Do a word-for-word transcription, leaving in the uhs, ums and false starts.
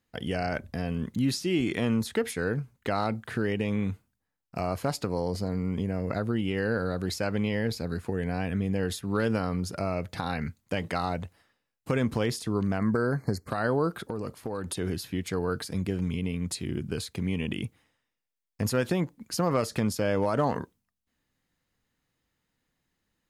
yet. And you see in Scripture, God creating uh, festivals, and, you know, every year or every seven years, every forty-nine, I mean, there's rhythms of time that God put in place to remember his prior works or look forward to his future works and give meaning to this community. And so I think some of us can say, well, I don't